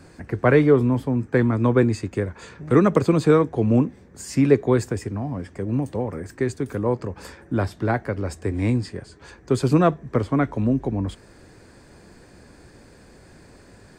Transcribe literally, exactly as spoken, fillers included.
que para ellos no son temas, no ven ni siquiera. Pero una persona ciudadana común sí le cuesta decir, no, es que un motor, es que esto y que el otro, las placas, las tenencias. Entonces una persona común como nosotros,